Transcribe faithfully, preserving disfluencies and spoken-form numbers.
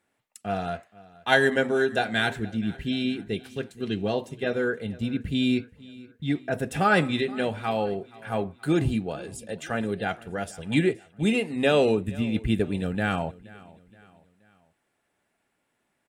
Uh, I remember that match with D D P. They clicked really well together, and D D P, you at the time you didn't know how how good he was at trying to adapt to wrestling. You did, we didn't know the D D P that we know now.